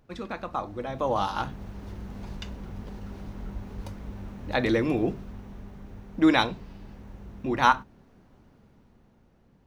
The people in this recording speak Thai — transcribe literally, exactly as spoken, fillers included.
มาช่วยแพ็คกระเป๋ากูก็ได้ปะวะอ่ะเดี๋ยวเลี้ยงหมูดูหนังหมูทะ